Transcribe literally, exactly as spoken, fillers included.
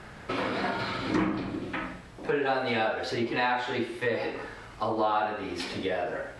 put it on the other. So you can actually fit a lot of these together.